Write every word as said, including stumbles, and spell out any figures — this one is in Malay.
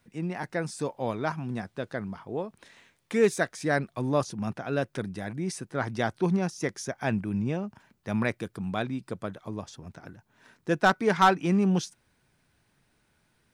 Ini akan seolah menyatakan bahawa kesaksian Allah subhanahu wa taala terjadi setelah jatuhnya siksaan dunia dan mereka kembali kepada Allah subhanahu wa taala. Tetapi hal ini must